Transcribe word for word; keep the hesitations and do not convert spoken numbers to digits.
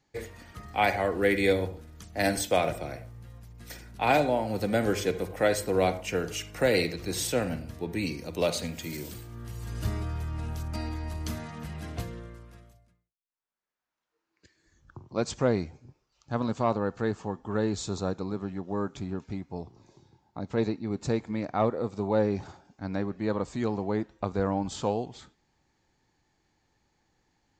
iHeartRadio, and Spotify. I, along with a membership of Christ the Rock Church, pray that this sermon will be a blessing to you. Let's pray. Heavenly Father, I pray for grace as I deliver your word to your people. I pray that you would take me out of the way and they would be able to feel the weight of their own souls.